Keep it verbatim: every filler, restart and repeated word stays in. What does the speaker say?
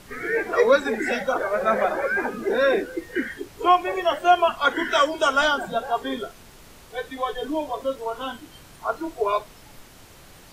Hawezi mzika tafadhali. Eh. So mimi nasema hatutaunda alliance ya kabila. Eti Wajaluo wazazi wa nani? Hatuko hapo.